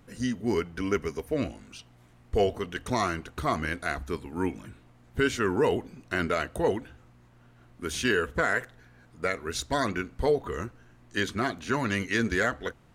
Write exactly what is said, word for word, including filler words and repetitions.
he would deliver the forms. Polka declined to comment after the ruling. Fisher wrote, and I quote, "The sheer fact that respondent Polka is not joining in the application